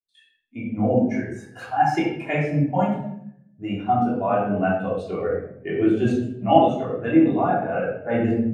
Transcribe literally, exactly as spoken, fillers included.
ignore the truth. Classic case in point, the Hunter Biden laptop story. It was just not a story. They didn't lie about it. They just